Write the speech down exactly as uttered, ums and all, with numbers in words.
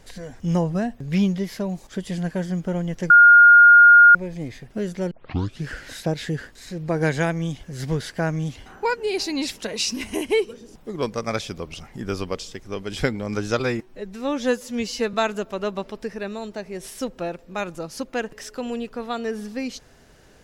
nowe. Windy są przecież na każdym peronie tego ważniejsze. To jest dla takich starszych z bagażami, z wózkami. Ładniejszy niż wcześniej. Wygląda na razie dobrze. Idę zobaczyć, jak to będzie wyglądać dalej. Dworzec mi się bardzo podoba. Po tych remontach jest super, bardzo super skomunikowany z wyjściem.